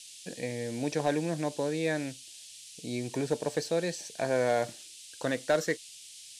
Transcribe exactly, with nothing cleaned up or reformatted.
eh, muchos alumnos no podían, incluso profesores, a conectarse